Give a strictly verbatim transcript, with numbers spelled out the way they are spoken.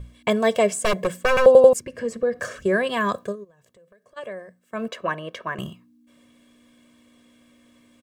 And like I've said before, it's because we're clearing out the leftover clutter from twenty twenty.